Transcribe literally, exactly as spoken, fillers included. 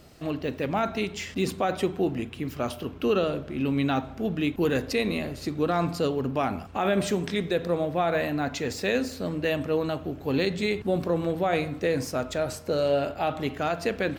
Multe tematici din spațiu public, infrastructură, iluminat public, curățenie, siguranță urbană. Avem și un clip de promovare în acest sens, unde împreună cu colegii vom promova intens această aplicație pentru